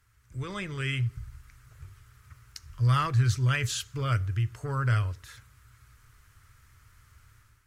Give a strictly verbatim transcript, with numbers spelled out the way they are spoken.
willingly allowed his life's blood to be poured out